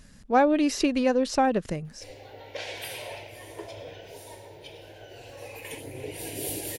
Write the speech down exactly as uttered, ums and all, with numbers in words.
Why would he see the other side of things?